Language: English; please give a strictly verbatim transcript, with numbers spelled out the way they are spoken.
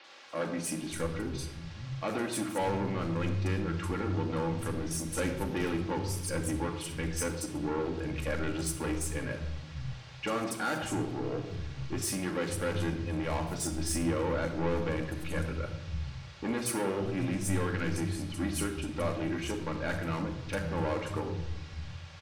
R B C Disruptors. Others who follow him on LinkedIn or Twitter will know him from his insightful daily posts as he works to make sense of the world and Canada's place in it. John's actual role is Senior Vice President in the Office of the C E O at Royal Bank of Canada. In this role, he leads the organization's research and thought leadership on economic, technological,